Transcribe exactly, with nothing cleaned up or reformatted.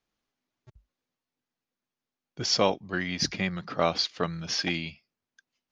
The salt breeze came across from the sea.